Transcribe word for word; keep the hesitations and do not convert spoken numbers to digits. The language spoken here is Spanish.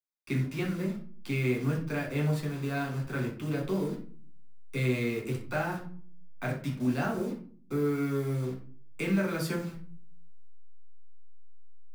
que entiende que nuestra emocionalidad, nuestra lectura, todo, eh, está articulado eh, en la relación